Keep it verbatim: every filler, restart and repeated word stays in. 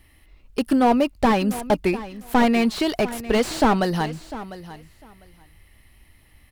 Economic Times ਅਤੇ financial express ਸ਼ਾਮਲ ਹਨ।